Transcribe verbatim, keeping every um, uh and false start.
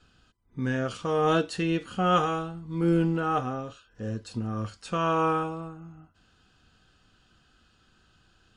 מחטיבך מונח אתנחתא.